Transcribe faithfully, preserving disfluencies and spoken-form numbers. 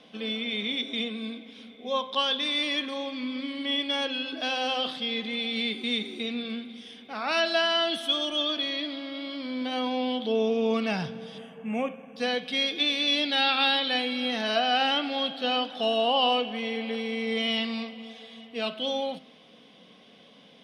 وقليل من الآخرين على سرر موضونة متكئين عليها متقابلين يطوف